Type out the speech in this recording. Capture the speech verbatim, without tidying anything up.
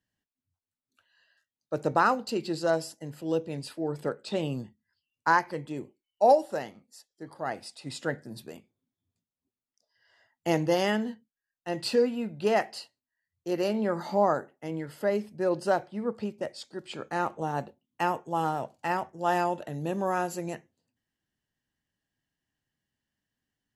But the Bible teaches us in Philippians four thirteen, I can do all things through Christ who strengthens me. And then until you get it in your heart and your faith builds up, you repeat that scripture out loud, out loud, out loud and memorizing it.